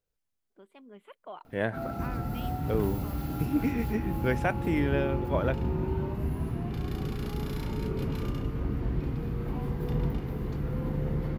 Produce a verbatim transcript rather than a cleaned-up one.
Tớ xem Người Sắt cậu ạ. Thế à? Ừ. Người Sắt thì là, gọi là